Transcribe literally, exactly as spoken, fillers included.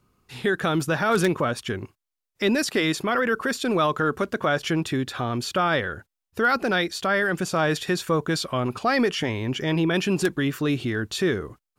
Here comes the housing question. In this case, moderator Kristen Welker put the question to Tom Steyer. Throughout the night, Steyer emphasized his focus on climate change, and he mentions it briefly here too.